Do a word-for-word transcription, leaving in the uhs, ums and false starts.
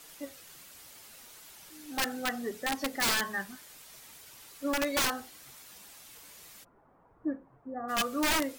มันวันหยุดราชการนะคะรู้หรือยังหยุดยาวด้วย